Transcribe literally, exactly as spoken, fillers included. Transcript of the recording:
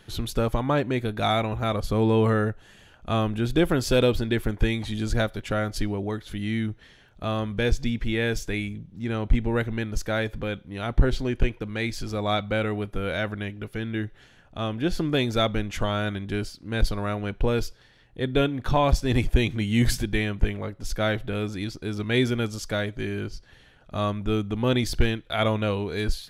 some stuff. I might make a guide on how to solo her. Um, just different setups and different things. You just have to try and see what works for you. Um, best D P S, they, you know, people recommend the Scythe, but you know, I personally think the Mace is a lot better with the Avernic Defender. Um, just some things I've been trying and just messing around with. Plus, it doesn't cost anything to use the damn thing like the Scythe does. It's, as amazing as the Scythe is, um, the the money spent, I don't know, it's